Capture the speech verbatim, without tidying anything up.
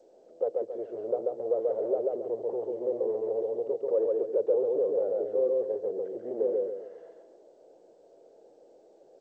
Peut-être que ces choses-là, on va faire là, là, pour corriger mon retour pour les spectateurs aussi. On a des choses, on a des tribunes.